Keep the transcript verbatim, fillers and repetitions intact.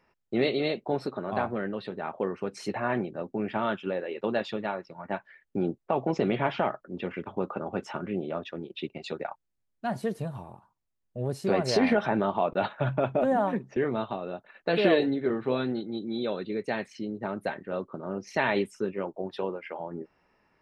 因为因为公司可能大部分人都休假，啊、或者说其他你的供应商啊之类的也都在休假的情况下，你到公司也没啥事儿，你就是他会可能会强制你要求你这天休掉。那其实挺好啊，我希望对，其实还蛮好的。对啊，其实蛮好的。但是你比如说你你你有这个假期，你想攒着，可能下一次这种公休的时候，你